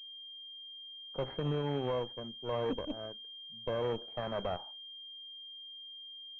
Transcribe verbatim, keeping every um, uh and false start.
Cassino was employed at Bell Canada.